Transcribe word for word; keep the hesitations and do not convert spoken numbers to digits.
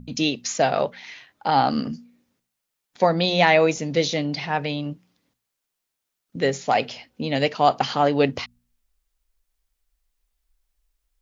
deep. So um, for me, I always envisioned having this, like, you know, they call it the Hollywood